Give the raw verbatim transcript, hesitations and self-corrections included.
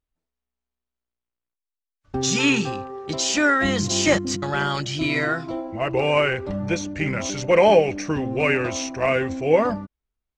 Gee, it sure is shit around here. My boy, this penis is what all true warriors strive for.